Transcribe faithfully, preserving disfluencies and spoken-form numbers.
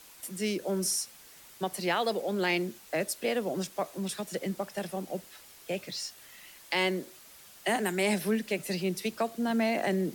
die ons materiaal dat we online uitspreiden, we onderschatten de impact daarvan op kijkers. En eh, naar mijn gevoel kijkt er geen twee katten naar mij. En